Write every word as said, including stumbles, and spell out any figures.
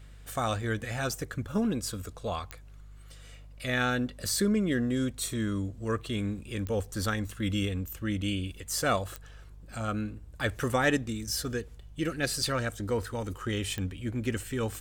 file here that has the components of the clock. And assuming you're new to working in both Design three D and three D itself, um, I've provided these so that you don't necessarily have to go through all the creation, but you can get a feel